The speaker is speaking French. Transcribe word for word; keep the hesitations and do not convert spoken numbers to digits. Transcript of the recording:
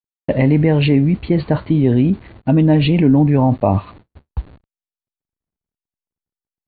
Elle hébergeait huit pièces d'artillerie aménagées le long du rempart.